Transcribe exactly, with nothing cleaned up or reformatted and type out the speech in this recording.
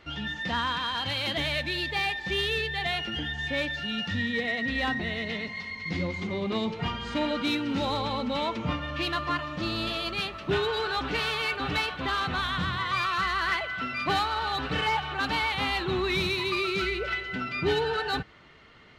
di stare devi decidere se ci tieni a me. Io sono solo di un uomo che mi appartiene, uno che non metta mai ombre fra me e lui, uno